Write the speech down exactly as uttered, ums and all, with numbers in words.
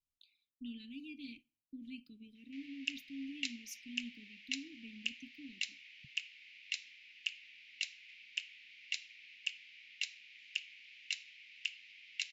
Nolanahi ere, urriko bigarren hamabostaldian eskainiko ditugu behin betiko batzuk.